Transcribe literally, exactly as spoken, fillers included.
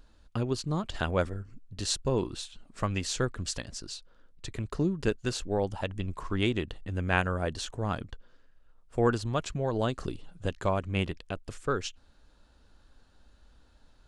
I was not, however, disposed, from these circumstances, to conclude that this world had been created in the manner I described, for it is much more likely that God made it at the first